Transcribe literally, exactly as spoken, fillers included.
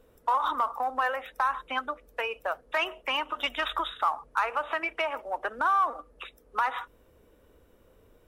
forma como ela está sendo feita, sem tempo de discussão. Aí você me pergunta, não, mas